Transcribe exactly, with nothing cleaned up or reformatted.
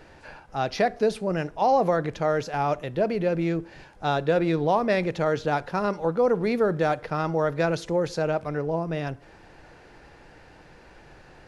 Uh, check this one and all of our guitars out at w w w dot lawman guitars dot com or go to reverb dot com, where I've got a store set up under Lawman.